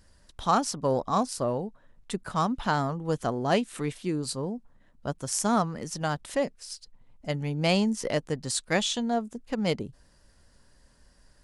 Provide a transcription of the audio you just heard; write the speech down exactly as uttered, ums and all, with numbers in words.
It's possible also to compound with a life refusal, but the sum is not fixed and remains at the discretion of the committee.